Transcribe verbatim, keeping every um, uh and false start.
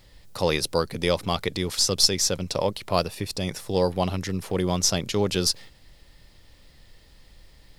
Colliers brokered the off-market deal for Subsea seven to occupy the fifteenth floor of one forty-one St George's.